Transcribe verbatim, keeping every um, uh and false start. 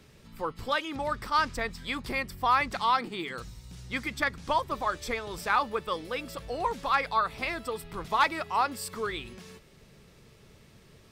for plenty more content you can't find on here. You can check both of our channels out with the links or by our handles provided on screen.